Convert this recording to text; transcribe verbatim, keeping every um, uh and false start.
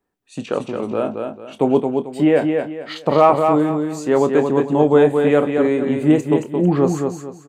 сейчас, сейчас уже, да, да, да, что вот, вот те, те штрафы, штрафы, все вот эти вот новые оферты и весь тот ужас, ужас